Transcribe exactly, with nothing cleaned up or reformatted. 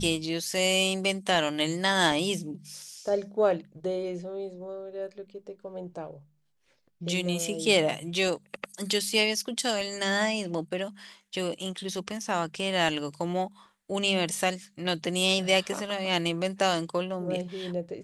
que ellos se inventaron el nadaísmo. Tal cual, de eso mismo era lo que te comentaba, el Yo ni nadaísmo. siquiera, yo, yo sí había escuchado el nadaísmo, pero yo incluso pensaba que era algo como universal. No tenía idea que se lo habían inventado en Colombia. Imagínate,